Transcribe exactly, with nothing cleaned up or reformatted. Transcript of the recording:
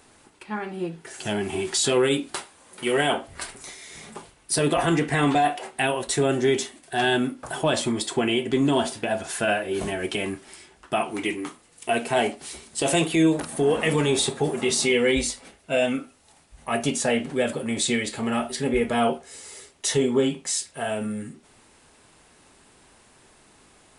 Karen Higgs. Karen Higgs. Sorry, you're out. So we got one hundred pounds back out of two hundred. Um, the highest one was twenty. It'd been nice to have a thirty in there again, but we didn't. Okay, so thank you for everyone who supported this series. Um, I did say we have got a new series coming up. It's going to be about two weeks. Um,